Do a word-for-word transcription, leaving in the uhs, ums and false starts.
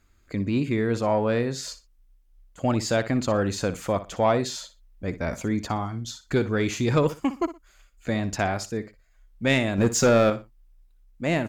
can be here as always. twenty seconds, already said fuck twice. Make that three times. Good ratio. Fantastic. Man, it's a... Man,